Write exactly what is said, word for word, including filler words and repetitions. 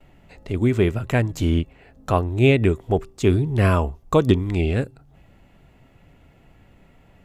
thì quý vị và các anh chị còn nghe được một chữ nào có định nghĩa?